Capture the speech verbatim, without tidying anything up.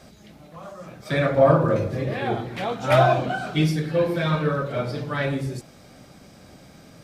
Santa Barbara, thank yeah. you. Uh, he's the co-founder of Zip Right. He's the